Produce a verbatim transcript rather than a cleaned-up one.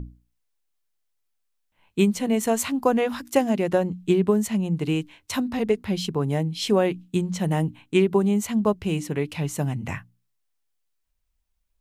인천에서 상권을 확장하려던 일본 상인들이 천팔백팔십오 년 시월 인천항 일본인 상법회의소를 결성한다.